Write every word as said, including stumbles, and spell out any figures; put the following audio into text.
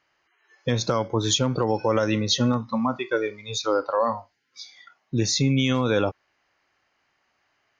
Esta oposición provocó la dimisión automática del ministro de Trabajo, Licinio de la